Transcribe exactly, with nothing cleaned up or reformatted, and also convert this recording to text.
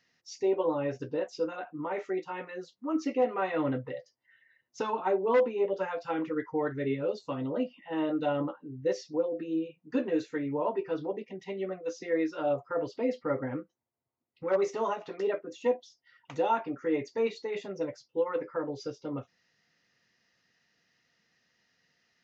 stabilized a bit so that my free time is once again my own a bit. So I will be able to have time to record videos finally, and um, this will be good news for you all because we'll be continuing the series of Kerbal Space Program, where we still have to meet up with ships, dock and create space stations, and explore the Kerbal system